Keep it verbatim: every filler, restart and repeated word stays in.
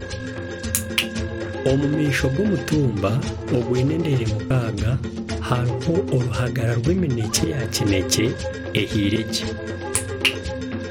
Omu maisho g'omutumba ogwine endeere mukaaga hariho oruhagara rw'eminekye ya kinekye ehiire gye.